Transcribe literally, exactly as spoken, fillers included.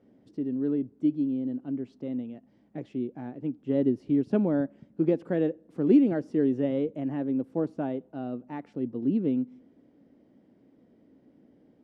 interested in really digging in and understanding it. Actually, uh, I think Jed is here somewhere, who gets credit for leading our Series A and having the foresight of actually believing